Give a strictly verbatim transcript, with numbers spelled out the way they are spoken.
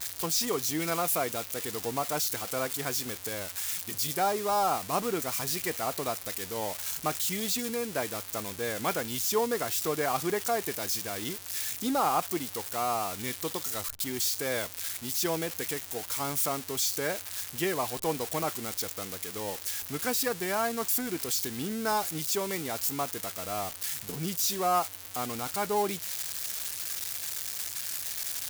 年をじゅうななさいだったけどごまかして働き始めて、で時代はバブルが弾けた後だったけど、まあ、きゅうじゅうねんだいだったのでまだに丁目が人で溢れ返ってた時代。今アプリとかネットとかが普及してに丁目って結構閑散としてゲイはほとんど来なくなっちゃったんだけど、昔は出会いのツールとしてみんなに丁目に集まってたから、土日はあの中通り